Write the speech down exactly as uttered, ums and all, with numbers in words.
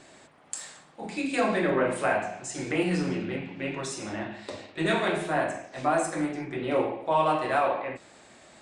O que é um pneu run flat? Assim, bem resumido, bem, bem por cima, né? Pneu run flat é basicamente um pneu qual a lateral é